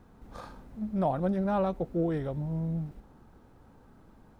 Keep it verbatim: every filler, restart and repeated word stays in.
หนอนมันยังน่ารักกว่ากูอีกอะมึง